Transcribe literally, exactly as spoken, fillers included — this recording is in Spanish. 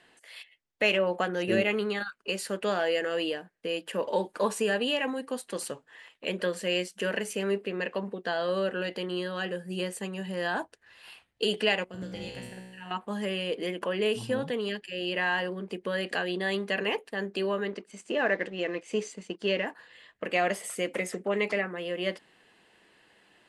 Pero cuando yo Sí. era niña eso todavía no había. De hecho, o, o si había era muy costoso. Entonces yo recién mi primer computador lo he tenido a los diez años de edad. Y claro, cuando tenía que hacer trabajos de- del colegio, Ujú. tenía que ir a algún tipo de cabina de internet. Antiguamente existía, ahora creo que ya no existe siquiera, porque ahora se, se presupone que la mayoría